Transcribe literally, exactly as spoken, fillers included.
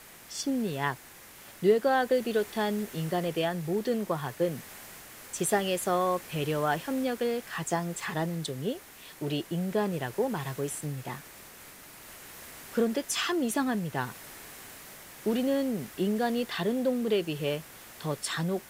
심리학, 뇌과학을 비롯한 인간에 대한 모든 과학은 지상에서 배려와 협력을 가장 잘하는 종이 우리 인간이라고 말하고 있습니다. 그런데 참 이상합니다. 우리는 인간이 다른 동물에 비해 더 잔혹